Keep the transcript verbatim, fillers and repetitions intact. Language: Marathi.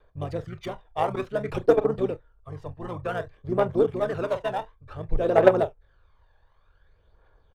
माझ्या सीटच्या आर्मरेस्टला मी घट्ट पकडून ठेवलं आणि संपूर्ण उड्डाणात विमान जोर जोराने हलत असताना घाम फुटायला लागला मला.